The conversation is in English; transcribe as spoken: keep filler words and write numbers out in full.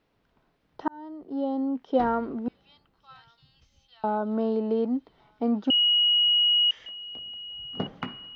Tan Yen Kiam, Vivian Kwa Hee Seah Mei Lin, and